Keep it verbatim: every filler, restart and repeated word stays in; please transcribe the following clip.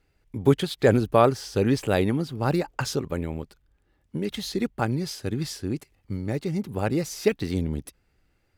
بہٕ چھس tennis ball service لاینہ منٛز واریاہ اصل بنیومُت۔ مےٚ چھ صرف پننہ سروسِ سۭتۍ میچن ہٕندۍ واریاہ سیٹ زینۍ مٕتۍ۔